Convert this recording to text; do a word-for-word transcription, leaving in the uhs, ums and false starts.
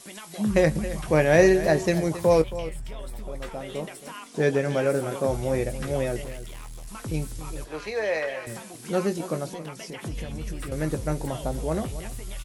Bueno, él al ser muy joven, no tanto, debe tener un valor de mercado muy, muy alto. Inclusive, no sé si conocen, si escuchan mucho últimamente Franco Mastantuono.